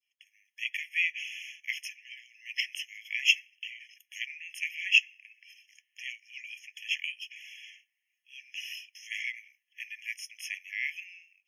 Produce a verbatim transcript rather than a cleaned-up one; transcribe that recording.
B K W achtzehn Millionen Menschen zu erreichen. Die können uns erreichen und wir wohl hoffentlich auch. Und wir haben in den letzten zehn Jahren